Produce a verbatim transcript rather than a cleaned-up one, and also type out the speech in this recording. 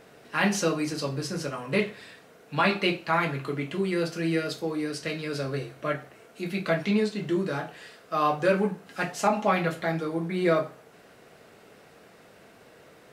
and services or business around it might take time. It could be two years, three years, four years, ten years away. But if we continuously do that, uh, there would, at some point of time, there would be a